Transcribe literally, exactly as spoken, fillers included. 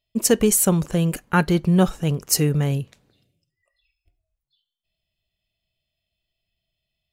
to be something added nothing to me.